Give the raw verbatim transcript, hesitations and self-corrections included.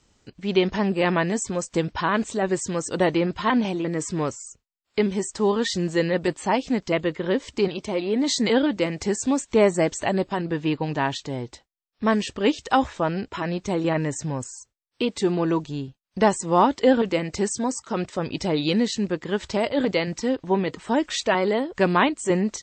wie dem Pangermanismus, dem Panslawismus oder dem Panhellenismus. Im historischen Sinne bezeichnet der Begriff den italienischen Irredentismus, der selbst eine Panbewegung darstellt. Man spricht auch von Panitalianismus. Etymologie: Das Wort Irredentismus kommt vom italienischen Begriff ter irredente, womit Volkssteile gemeint sind,